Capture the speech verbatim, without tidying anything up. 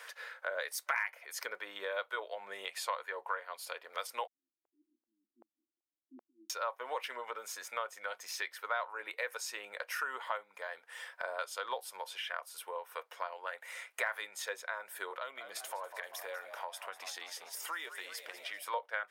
Uh, it's back. It's going to be uh, built on the site of the old Greyhound Stadium. That's not... I've been watching Wimbledon since nineteen ninety-six without really ever seeing a true home game. Uh, so lots and lots of shouts as well for Plough Lane. Gavin says Anfield only missed five games there in the past twenty seasons, three of these being due to lockdown.